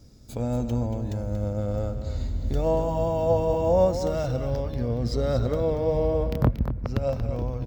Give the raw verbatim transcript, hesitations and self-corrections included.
فدایت یا زهرا یا زهرا زهرا